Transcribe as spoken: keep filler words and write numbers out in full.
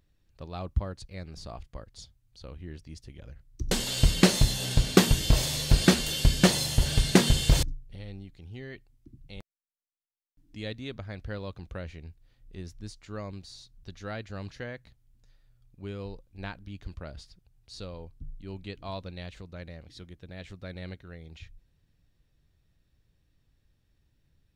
the loud parts and the soft parts. So here's these together. And you can hear it. And the idea behind parallel compression is this drums, the dry drum track will not be compressed. So you'll get all the natural dynamics. You'll get the natural dynamic range.